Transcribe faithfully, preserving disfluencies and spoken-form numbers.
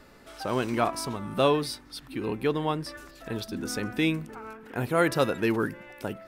So I went and got some of those, some cute little Gildan ones, and just did the same thing. And I could already tell that they were like